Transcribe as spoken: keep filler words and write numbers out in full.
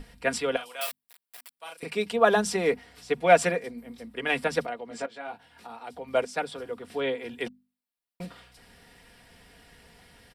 que han sido elaborados. ¿Qué, qué balance se puede hacer en, en, en primera instancia para comenzar ya a, a conversar sobre lo que fue el... el...